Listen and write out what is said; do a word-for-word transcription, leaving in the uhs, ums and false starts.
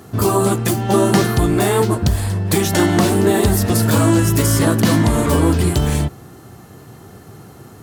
Кого ти поверху неба, ти ж до мене спускалась десятками років.